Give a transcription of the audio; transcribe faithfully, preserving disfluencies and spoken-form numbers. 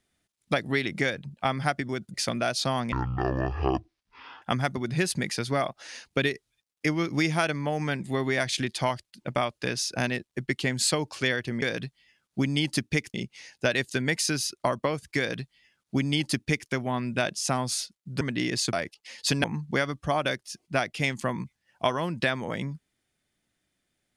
like really good. I'm happy with on that song. I'm happy with his mix as well. But it, it we had a moment where we actually talked about this, and it, it became so clear to me. Good. We need to pick me that if the mixes are both good, we need to pick the one that sounds the melody is like. So now we have a product that came from our own demoing.